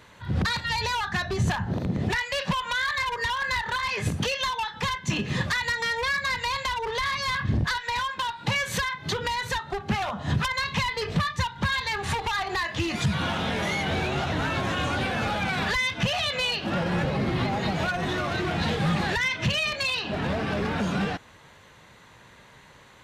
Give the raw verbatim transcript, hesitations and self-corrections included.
Anaelewa kabisa. Na ndipo maana unaona rais kila wakati anang'ang'ana, ameenda Ulaya, ameomba pesa, tumeweza kupewa. Manake alipata pale mfuko haina kitu. Lakini lakini